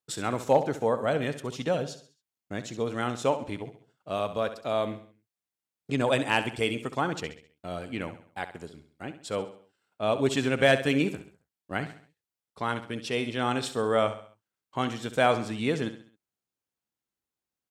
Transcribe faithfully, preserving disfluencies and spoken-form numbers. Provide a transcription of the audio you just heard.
listen, I don't fault her for it, right? I mean, that's what she does, right? She goes around insulting people, uh, but, um, you know, and advocating for climate change, uh, you know, activism, right? So, uh, which isn't a bad thing either, right? Climate's been changing on us for uh, hundreds of thousands of years, and